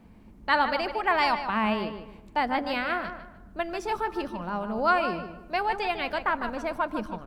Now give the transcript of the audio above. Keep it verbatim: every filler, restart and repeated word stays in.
แต่เราไม่ได้พูดอะไรออกไปแต่ทีเนี้ยมันไม่ใช่ความผิดของเรานะเว้ยไม่ว่าจะยังไงก็ตามมันไม่ใช่ความผิดของ